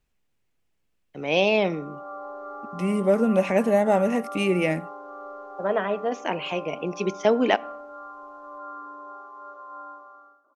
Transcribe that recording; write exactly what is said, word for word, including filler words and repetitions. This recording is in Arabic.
تمام. دي برضو من الحاجات اللي انا بعملها كتير يعني. طب انا عايزه اسال حاجه، انت بتسوي